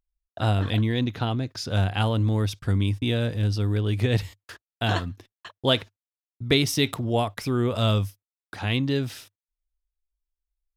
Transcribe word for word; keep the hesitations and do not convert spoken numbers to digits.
um, and you're into comics, uh, Alan Moore's Promethea is a really good, um, like basic walkthrough of kind of